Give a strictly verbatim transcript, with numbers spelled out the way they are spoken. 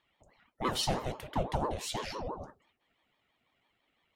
Vous savez tout autant de séjours.